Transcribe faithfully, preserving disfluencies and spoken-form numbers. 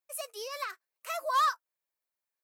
见敌人了，开火！